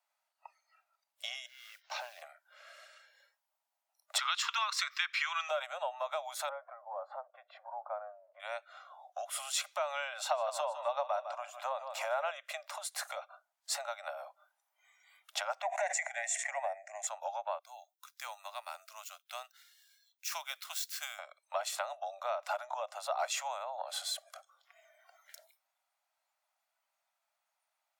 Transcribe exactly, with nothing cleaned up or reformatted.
이이팔 님. 제가 초등학생 때 비 오는 날이면 엄마가 우산을 들고 와서 함께 집으로 가는 길에 옥수수 식빵을 사와서 엄마가 만들어주던 계란을 입힌 토스트가 생각이 나요. 제가 똑같이 그 레시피로 만들어서 먹어봐도 그때 엄마가 만들어줬던 추억의 토스트 맛이랑은 뭔가 다른 것 같아서 아쉬워요. 하셨습니다.